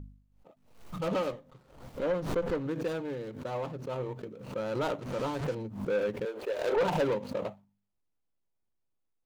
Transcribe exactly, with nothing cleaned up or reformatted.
اه اه بس هو كان بيت يعني بتاع واحد صاحبي وكده، فلا بصراحة كانت كانت أجواء حلوة بصراحة.